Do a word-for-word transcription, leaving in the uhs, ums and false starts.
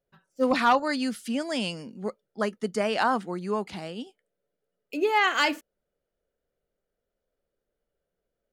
So how were you feeling? Like the day of, were you okay? Yeah, I